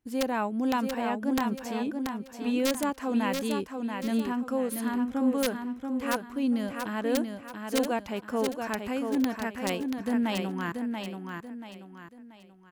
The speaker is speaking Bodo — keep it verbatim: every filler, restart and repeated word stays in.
जेराव मुलाम्फाया गोनांथि, बेयो जाथावना दि नोंथांखौ सानफ्रोमबो थाब फैनो आरो जौगाथायखौ खारथाइ होनो थाखाय दोननाय नङा।